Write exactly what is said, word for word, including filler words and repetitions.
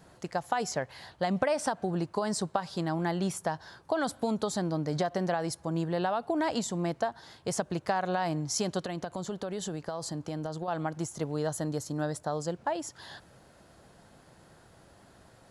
Pfizer. La empresa publicó en su página una lista con los puntos en donde ya tendrá disponible la vacuna y su meta es aplicarla en ciento treinta consultorios ubicados en tiendas Walmart distribuidas en diecinueve estados del país.